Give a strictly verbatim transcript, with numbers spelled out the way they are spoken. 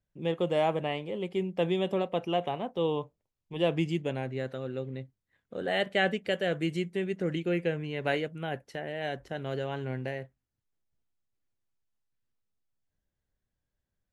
मेरे को दया बनाएंगे, लेकिन तभी मैं थोड़ा पतला था ना, तो मुझे अभिजीत बना दिया था उन लोग ने। बोला यार क्या दिक्कत है, अभिजीत में भी थोड़ी कोई कमी है भाई, अपना अच्छा है, अच्छा नौजवान लौंडा है।